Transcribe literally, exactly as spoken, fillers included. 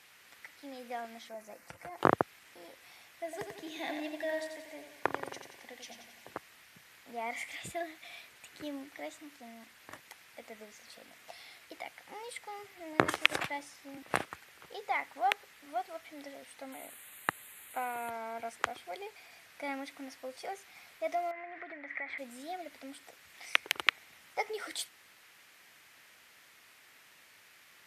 Такими сделана нашего зайчика. И звуки, а мне показалось, что это девочка, короче, я раскрасила таким красненьким. Это было случайно. Итак, мышку нашу раскрасили. Итак, вот, вот в общем-то, что мы раскрашивали. Такая мышка у нас получилась. Я думаю, мы не будем раскрашивать землю, потому что так не хочется.